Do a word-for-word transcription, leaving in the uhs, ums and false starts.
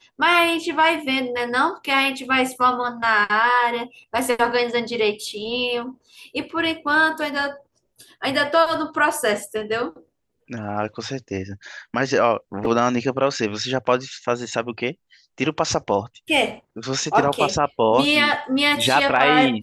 Mas a gente vai vendo, né? Não, porque a gente vai se formando na área, vai se organizando direitinho. E por enquanto ainda ainda tô no processo, entendeu? Ah, com certeza. Mas, ó, vou dar uma dica pra você. Você já pode fazer, sabe o quê? Tira o passaporte. Quê? Se você tirar o Ok. passaporte, Minha, minha já tia vai. traz,